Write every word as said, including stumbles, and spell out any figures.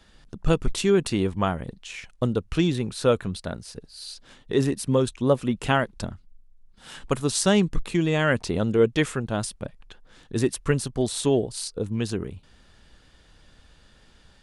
The perpetuity of marriage, under pleasing circumstances, is its most lovely character, but the same peculiarity under a different aspect is its principal source of misery.